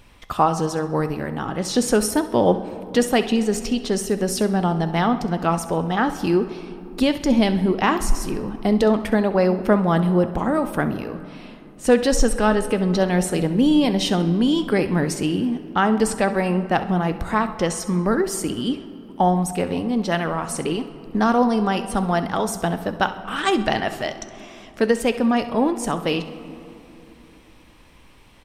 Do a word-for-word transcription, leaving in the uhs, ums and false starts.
causes are worthy or not. It's just so simple. Just like Jesus teaches through the Sermon on the Mount in the Gospel of Matthew, give to him who asks you, and don't turn away from one who would borrow from you. So just as God has given generously to me and has shown me great mercy, I'm discovering that when I practice mercy, almsgiving, and generosity, not only might someone else benefit, but I benefit for the sake of my own salvation.